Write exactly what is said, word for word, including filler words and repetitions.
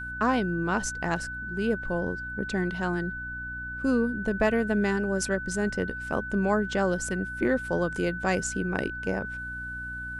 "I must ask Leopold," returned Helen, who, the better the man was represented, felt the more jealous and fearful of the advice he might give.